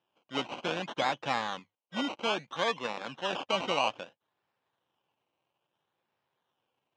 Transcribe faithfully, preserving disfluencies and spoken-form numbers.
with stamps dot com. Use code PROGRAM for a special offer.